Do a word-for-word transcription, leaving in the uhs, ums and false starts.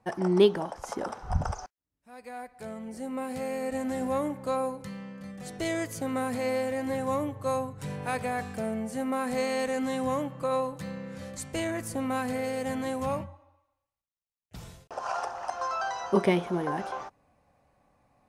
negozio. I got guns in my head and they won't go. Spirits in my head and they won't go. I got guns in my head and they won't go. Spirits in my head and they won't. Ok, siamo arrivati.